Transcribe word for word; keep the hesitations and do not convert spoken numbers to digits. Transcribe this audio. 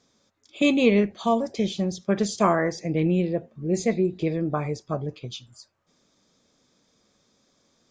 He needed politicians put the stars and they needed the publicity given by his publications.